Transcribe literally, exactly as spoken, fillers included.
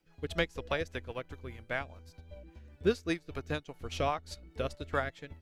which makes the plastic electrically imbalanced. This leaves the potential for shocks, dust attraction,